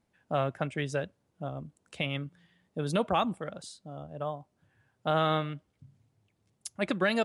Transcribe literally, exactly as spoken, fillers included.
uh, countries that um, came. It was no problem for us uh, at all. Um, I could bring up